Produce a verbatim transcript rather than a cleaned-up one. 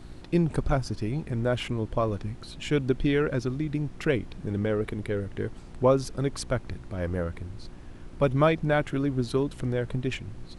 Incapacity in national politics should appear as a leading trait in American character was unexpected by Americans, but might naturally result from their conditions.